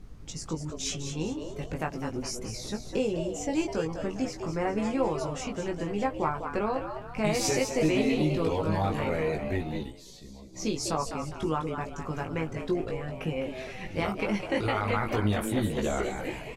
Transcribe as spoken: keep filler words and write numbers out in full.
Francesco Guccini, interpretato da lui stesso, e inserito in quel disco meraviglioso uscito nel duemilaquattro che è Sette veli intorno al re, bellissimo. Sì, so che tu lo ami particolarmente, tu e anche... E anche... L'ha amato mia figlia.